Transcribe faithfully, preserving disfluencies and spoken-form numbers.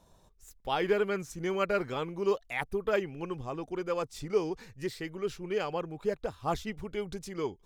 Spiderman সিনেমাটার গানগুলো এতটাই মন ভালো করে দেওয়া ছিল যে সেগুলো শুনে আমার মুখে একটা হাসি ফুটে উঠেছিল।